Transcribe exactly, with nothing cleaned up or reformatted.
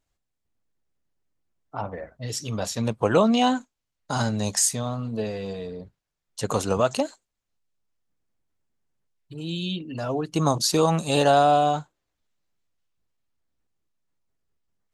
A ver, ¿es invasión de Polonia? ¿Anexión de Checoslovaquia? Y la última opción era